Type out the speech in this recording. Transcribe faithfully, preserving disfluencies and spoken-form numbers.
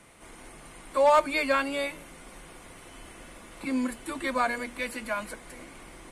तो अब ये जानिए कि मृत्यु के बारे में कैसे जान सकते हैं।